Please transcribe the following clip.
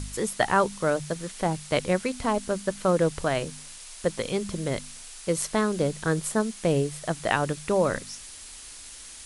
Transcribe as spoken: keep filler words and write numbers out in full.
This is the outgrowth of the fact that every type of the photoplay, but the intimate, is founded on some phase of the out-of-doors.